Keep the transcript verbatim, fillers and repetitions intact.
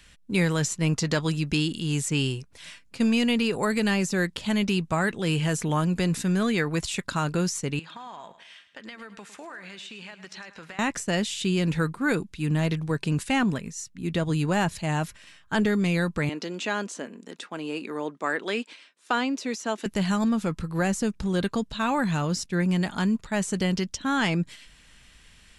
You're listening to W B E Z. Community organizer Kennedy Bartley has long been familiar with Chicago City Hall, but never before has she had the type of access she and her group, United Working Families, U W F, have under Mayor Brandon Johnson. The twenty-eight-year-old Bartley finds herself at the helm of a progressive political powerhouse during an unprecedented time